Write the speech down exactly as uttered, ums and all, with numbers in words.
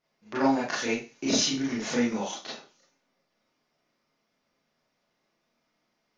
blanc nacré et simule une feuille morte.